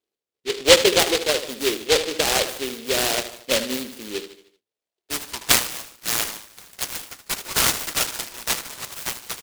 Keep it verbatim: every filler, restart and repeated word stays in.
What does that look like for you? What does that actually uh, you know, mean to you?